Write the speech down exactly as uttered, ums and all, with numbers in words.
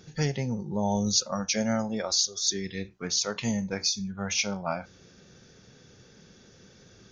Participating loans are generally associated with certain indexed universal life